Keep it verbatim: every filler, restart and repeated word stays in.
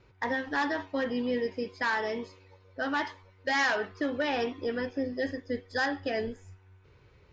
At the Final Four Immunity Challenge, Govach failed to win, admitting losing to Judkins.